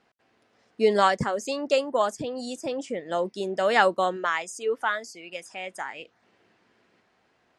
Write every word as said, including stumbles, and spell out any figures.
原來頭先經過青衣清泉路見到有個賣燒番薯嘅車仔